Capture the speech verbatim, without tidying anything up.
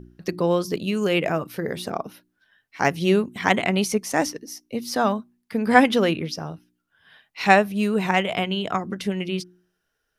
the goals that you laid out for yourself. Have you had any successes? If so, congratulate yourself. Have you had any opportunities